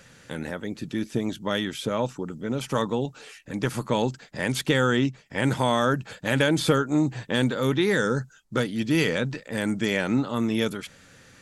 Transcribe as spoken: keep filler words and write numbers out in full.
And having to do things by yourself would have been a struggle and difficult and scary and hard and uncertain and oh dear, but you did. And then on the other